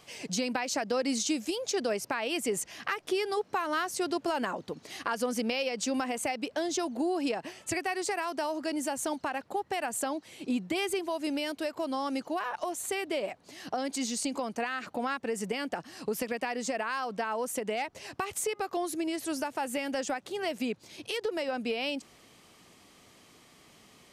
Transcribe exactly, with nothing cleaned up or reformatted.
de embaixadores de vinte e dois países aqui no Palácio do Planalto. Às onze e meia, Dilma recebe Angel Gurria, secretário-geral da Organização para a Cooperação e Desenvolvimento Econômico, a O C D E. Antes de se encontrar com a presidenta, o secretário-geral da O C D E participa com os ministros da Fazenda, Joaquim Levy, e do Meio Ambiente,